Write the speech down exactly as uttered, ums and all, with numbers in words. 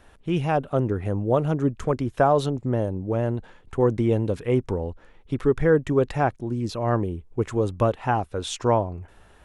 He had under him one hundred twenty thousand men when, toward the end of April, he prepared to attack Lee's army, which was but half as strong.